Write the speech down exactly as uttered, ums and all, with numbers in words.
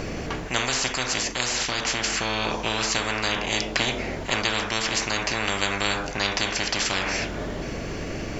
Number sequence is S five three four zero seven nine eight P and date of birth is nineteenth November nineteen fifty-five.